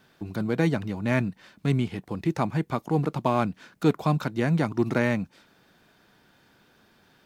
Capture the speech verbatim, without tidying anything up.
กลุ่มกันไว้ได้อย่างเหนียวแน่นไม่มีเหตุผลที่ทำให้พรรคร่วมรัฐบาลเกิดความขัดแย้งอย่างรุนแรง